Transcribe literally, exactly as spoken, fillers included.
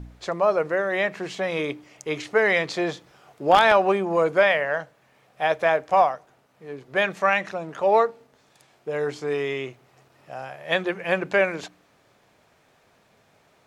some other very interesting experiences while we were there at that park. There's Ben Franklin Court. There's the uh, Independence